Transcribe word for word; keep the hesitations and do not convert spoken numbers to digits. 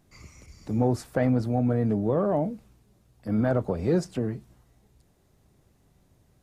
the most famous woman in the world in medical history.